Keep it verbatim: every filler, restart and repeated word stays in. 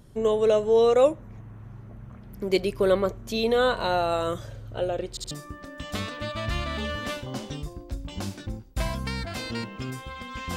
un nuovo lavoro, dedico la mattina a, alla ricerca.